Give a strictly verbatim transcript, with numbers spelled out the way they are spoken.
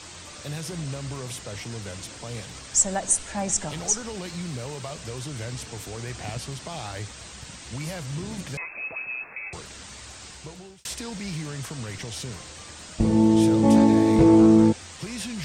and has a number of special events planned. So let's praise God. In order to let you know about those events before they pass us by, we have moved them forward, but we'll still be hearing from Rachel soon. So today, please enjoy